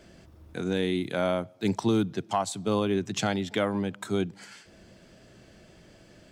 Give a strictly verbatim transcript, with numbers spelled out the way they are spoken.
They uh, include the possibility that the Chinese government could